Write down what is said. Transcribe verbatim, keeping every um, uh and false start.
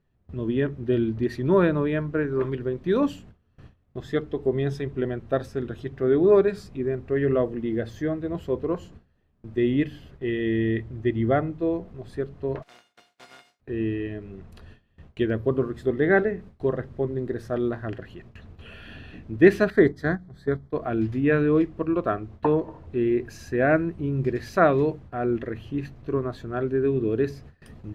del diecinueve de noviembre de dos mil veintidós, ¿no es cierto?, comienza a implementarse el registro de deudores y dentro de ello la obligación de nosotros de ir eh, derivando, ¿no es cierto?, eh, que de acuerdo a los requisitos legales corresponde ingresarlas al registro. De esa fecha, ¿no es cierto?, al día de hoy, por lo tanto, eh, se han ingresado al Registro Nacional de Deudores